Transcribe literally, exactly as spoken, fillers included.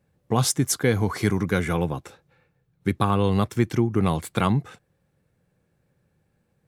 Plastického chirurga žalovat. Vypálil na Twitteru Donald Trump.